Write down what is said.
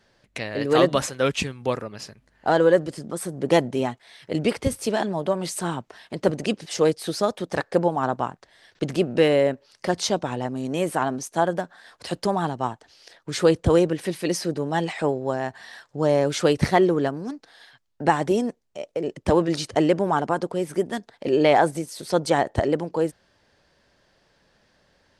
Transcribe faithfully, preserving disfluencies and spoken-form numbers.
كطالبة الولاد سندوتش من بره مثلا. اه الولاد بتتبسط بجد يعني. البيك تيستي بقى الموضوع مش صعب. انت بتجيب شوية صوصات وتركبهم على بعض. بتجيب آه، كاتشب على مايونيز على مستردة وتحطهم على بعض، وشوية توابل فلفل اسود وملح و... و- وشوية خل وليمون. بعدين التوابل دي تقلبهم على بعض كويس جدا، ال- قصدي الصوصات دي تقلبهم كويس